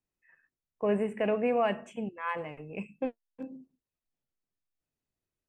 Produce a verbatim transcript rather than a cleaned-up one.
कोशिश करोगी वो अच्छी ना लगे।